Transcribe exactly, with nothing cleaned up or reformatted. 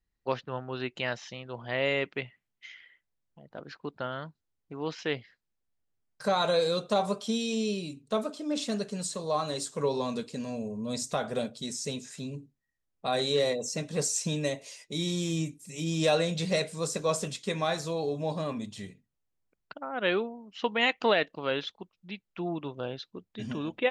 Gosto de uma musiquinha assim, do rapper. Aí tava escutando. E você? Cara, eu tava aqui, tava aqui mexendo aqui no celular, né, scrollando aqui no, no Instagram aqui sem fim. Aí é sempre assim, né? E, e além de rap, você gosta de que mais, o, o Mohamed? Cara, eu sou bem eclético, velho. Eu escuto de tudo, velho. Escuto de tudo. O Uhum. que é